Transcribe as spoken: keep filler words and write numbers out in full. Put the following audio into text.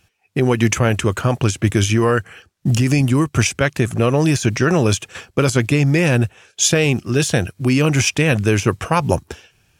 in what you're trying to accomplish, because you are giving your perspective, not only as a journalist, but as a gay man, saying, listen, we understand there's a problem.